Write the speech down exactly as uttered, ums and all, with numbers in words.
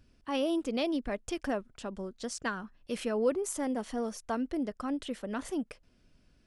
I ain't in any particular trouble just now, if you wouldn't send a fellow stumping the country for nothing.